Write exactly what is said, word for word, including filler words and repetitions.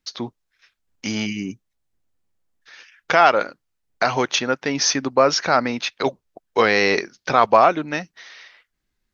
E, cara, a rotina tem sido basicamente eu é, trabalho, né?